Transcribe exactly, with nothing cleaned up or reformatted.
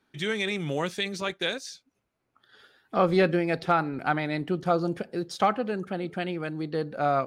You doing any more things like this? Oh, we are doing a ton. I mean, in two thousand, it started in twenty twenty when we did uh,